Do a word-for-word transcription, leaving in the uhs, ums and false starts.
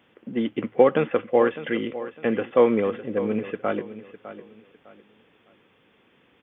the importance of forestry and the sawmills in the municipality.